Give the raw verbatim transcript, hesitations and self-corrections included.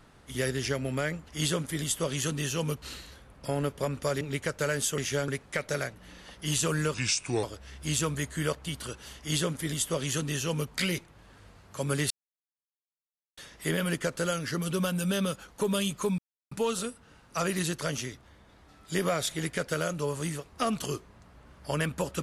Il y a déjà un moment, ils ont fait l'histoire, ils ont des hommes. On ne prend pas les, les Catalans sont les gens, les Catalans. Ils ont leur histoire, ils ont vécu leur titre, ils ont fait l'histoire, ils ont des hommes clés, comme les... Et même les Catalans, je me demande même comment ils composent avec les étrangers. Les Basques et les Catalans doivent vivre entre eux. On n'importe